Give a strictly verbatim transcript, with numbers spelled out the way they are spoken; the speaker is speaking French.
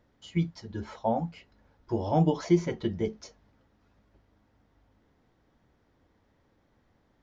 suite de francs pour rembourser cette dette.